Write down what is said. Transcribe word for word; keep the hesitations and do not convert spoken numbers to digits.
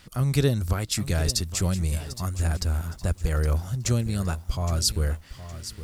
I'm going to invite you guys to join me on that uh, that burial. Join me on that pause where